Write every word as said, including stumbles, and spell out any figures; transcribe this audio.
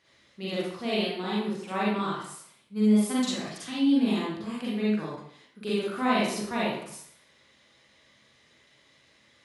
made of clay and lined with dry moss, and in the center a tiny man, black and wrinkled, who gave a cry of surprise.